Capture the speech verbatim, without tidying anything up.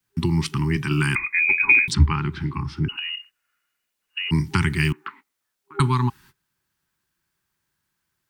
tunnustanut itselleen sen päätöksen kanssa. Niin on tärkeä juttu. Varmaan